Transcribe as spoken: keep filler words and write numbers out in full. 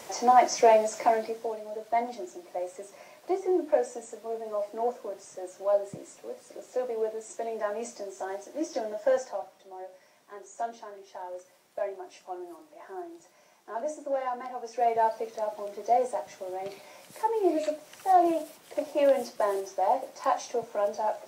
Tonight's rain is currently falling with a vengeance in places. It is in the process of moving off northwards as well as eastwards. It will still be with us, spilling down eastern sides, at least during the first half of tomorrow, and sunshine and showers very much following on behind. Now, this is the way our Met Office radar picked up on today's actual rain. Coming in as a fairly coherent band there, attached to a front out